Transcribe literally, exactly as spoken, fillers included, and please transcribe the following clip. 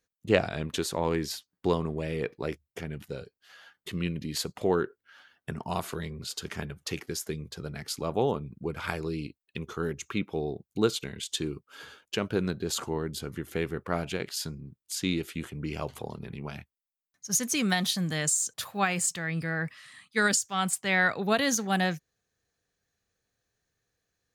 yeah, I'm just always blown away at like kind of the community support and offerings to kind of take this thing to the next level, and would highly encourage people, listeners, to jump in the Discords of your favorite projects and see if you can be helpful in any way. So since you mentioned this twice during your your response there, what is one of